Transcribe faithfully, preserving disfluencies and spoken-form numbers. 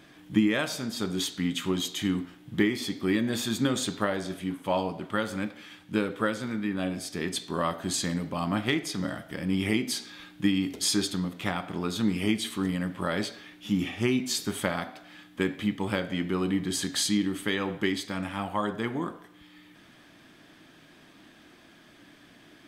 The essence of the speech was to basically, and this is no surprise if you followed the president, the president of the United States, Barack Hussein Obama, hates America, and he hates the system of capitalism. He hates free enterprise. He hates the fact that people have the ability to succeed or fail based on how hard they work.